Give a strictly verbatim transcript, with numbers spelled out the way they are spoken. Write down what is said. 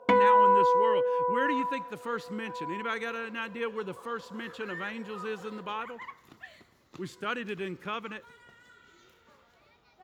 now in this world. Where do you think the first mention? Anybody got an idea where the first mention of angels is in the Bible? We studied it in Covenant.